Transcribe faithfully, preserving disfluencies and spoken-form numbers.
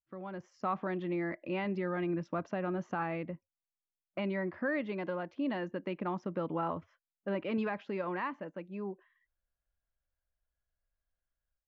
for one, a software engineer, and you're running this website on the side, and you're encouraging other Latinas that they can also build wealth, like, and you actually own assets, like you.